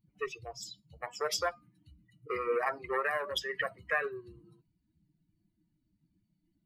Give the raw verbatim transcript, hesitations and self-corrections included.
Entonces, más, con más fuerza. Eh, han logrado conseguir capital